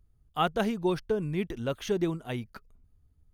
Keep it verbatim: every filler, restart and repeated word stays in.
आता ही गोष्ट नीट लक्ष देऊन ऐक.